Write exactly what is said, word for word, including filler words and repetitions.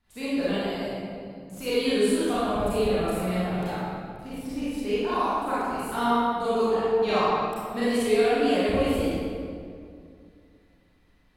Twitter ser ljus ut för att partierna ska medverka. Finns det? Ja, faktiskt. Ja, de borde. Ja, men vi ska göra mer i politik.